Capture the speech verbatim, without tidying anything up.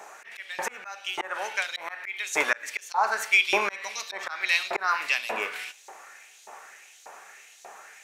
Captaincy की बात की जाए तो वो कर रहे हैं पीटर सीलर। इसके साथ इसकी टीम में कौन कौन शामिल है उनके नाम जानेंगे।